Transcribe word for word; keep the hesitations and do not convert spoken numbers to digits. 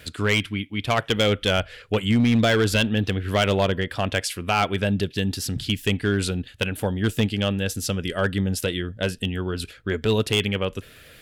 It's great. We we talked about uh, what you mean by resentment, and we provided a lot of great context for that. We then dipped into some key thinkers and that inform your thinking on this, and some of the arguments that you're, as in your words, rehabilitating about the